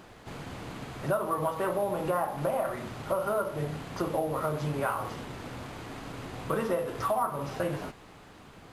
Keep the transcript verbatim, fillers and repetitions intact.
In other words, once that woman got married, her husband took over her genealogy. But it said the Targums say